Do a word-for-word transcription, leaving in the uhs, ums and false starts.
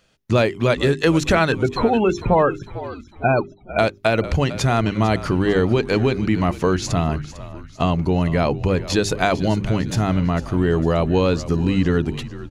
Like, like it, it was kind of the coolest part at, at, at a point in time in my career. It wouldn't be my first time um, going out, but just at one point in time in my career where I was the leader, the